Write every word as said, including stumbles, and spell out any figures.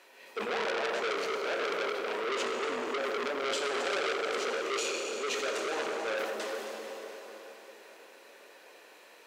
The more life is, the better. But you know, there's, you have to remember this whole thing. This, this got formed.